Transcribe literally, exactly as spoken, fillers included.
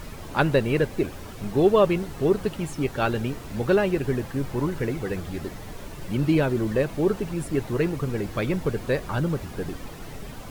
அந்த நேரத்தில் கோவாவின் போர்த்துகீசிய காலனி முகலாயர்களுக்கு பொருள்களை வழங்கியது, இந்தியாவில் உள்ள போர்த்துகீசிய துறைமுகங்களை பயன்படுத்த அனுமதித்தது.